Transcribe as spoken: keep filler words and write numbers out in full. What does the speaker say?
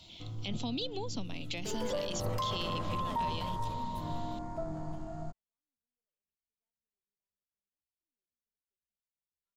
And for me, most of my dresses, like, it's okay if you don't iron.